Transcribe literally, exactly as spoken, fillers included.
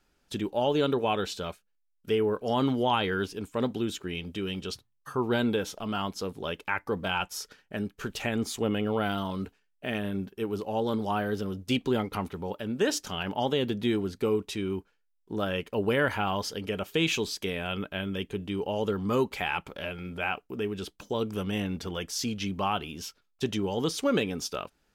to do all the underwater stuff. They were on wires in front of blue screen doing just horrendous amounts of like acrobats and pretend swimming around. And it was all on wires and it was deeply uncomfortable. And this time, all they had to do was go to like a warehouse and get a facial scan, and they could do all their mocap, and that they would just plug them into like C G bodies to do all the swimming and stuff.